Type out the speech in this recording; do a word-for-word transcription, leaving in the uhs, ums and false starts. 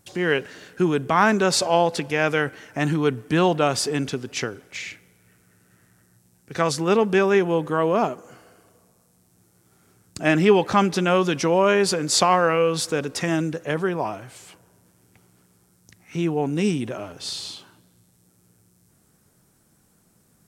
Spirit who would bind us all together and who would build us into the church. Because little Billy will grow up and he will come to know the joys and sorrows that attend every life. He will need us.